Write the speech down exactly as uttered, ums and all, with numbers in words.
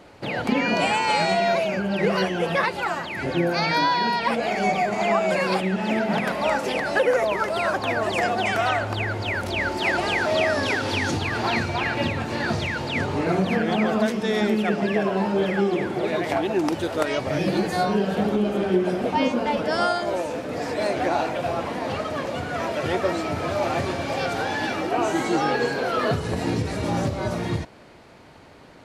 Vienen muchos todavía para aquí. cuarenta y dos. Venga.